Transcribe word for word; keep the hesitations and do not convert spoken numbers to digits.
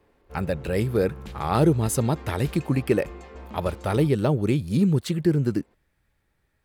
அந்த டிரைவர் ஆறு மாசமா தலைக்கு குளிக்கல, அவர் தலையெல்லாம் ஒரே ஈ மொச்சிக்கிட்டு இருந்தது.